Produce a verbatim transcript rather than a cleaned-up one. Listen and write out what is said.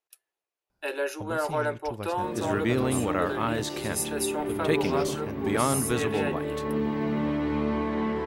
Elle a joué un rôle important dans le revealing what our eyes can't, taking us beyond visible light.